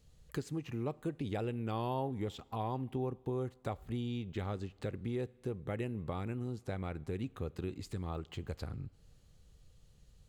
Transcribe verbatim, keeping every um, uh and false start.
قٕسمٕچ لۄکٕٹ یَلہٕ ناو یۄس عام طور پٲٹھۍ تفریح، جہازٕچ تربیت تہٕ بڑٮ۪ن بانَن ہٕنٛز تیماردٲری خٲطرٕ استعمال چھِ گژھان۔